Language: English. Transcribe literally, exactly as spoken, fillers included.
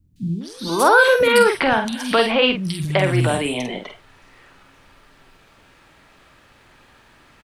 Love America, but hate everybody in it.